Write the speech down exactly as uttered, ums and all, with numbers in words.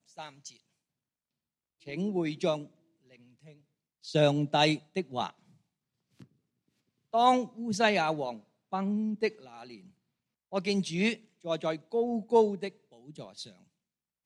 三節，請會眾聆聽上帝的話。當烏西雅王崩的那年，我見主坐在高高的寶座上，